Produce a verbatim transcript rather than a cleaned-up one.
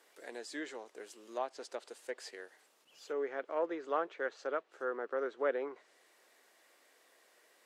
And as usual, there's lots of stuff to fix here. So we had all these lawn chairs set up for my brother's wedding.